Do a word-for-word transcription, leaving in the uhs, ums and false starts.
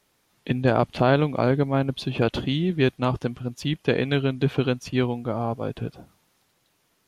In der Abteilung Allgemeine Psychiatrie wird nach dem Prinzip der inneren Differenzierung gearbeitet.